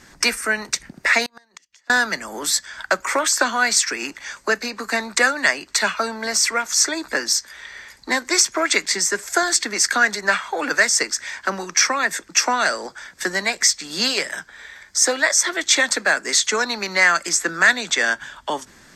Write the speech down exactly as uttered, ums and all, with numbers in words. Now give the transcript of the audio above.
different payment terminals across the high street where people can donate to homeless rough sleepers. Now, this project is the first of its kind in the whole of Essex and will try trial for the next year. So let's have a chat about this. Joining me now is the manager of